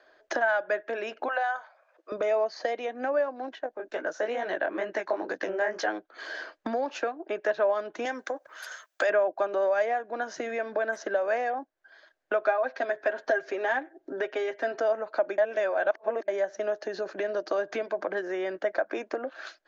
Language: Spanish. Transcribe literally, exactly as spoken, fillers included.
O sea, ver películas, veo series, no veo muchas porque las series generalmente como que te enganchan mucho y te roban tiempo, pero cuando hay alguna así bien buena sí la veo. Lo que hago es que me espero hasta el final de que ya estén todos los capítulos de Barápolo y así no estoy sufriendo todo el tiempo por el siguiente capítulo.